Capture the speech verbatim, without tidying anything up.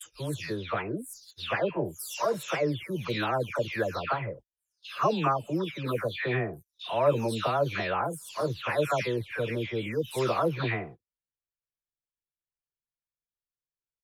کی ڈیزائن ذائقوں اور سائز کی بنیاد پر کیا جاتا ہے۔ ہم معقول قیمت رکھتے ہیں اور ممتاز معیار اور ذائقہ پیش کرنے کے لیے پرعزم ہیں۔